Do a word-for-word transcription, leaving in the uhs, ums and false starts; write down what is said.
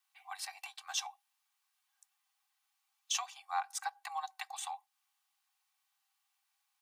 掘り下げていきましょう。商品は使ってもらってこそ